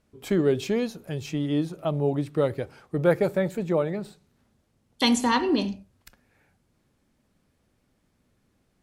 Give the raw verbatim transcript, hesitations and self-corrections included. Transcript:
Two Red Shoes, and she is a mortgage broker. Rebecca, thanks for joining us. Thanks for having me.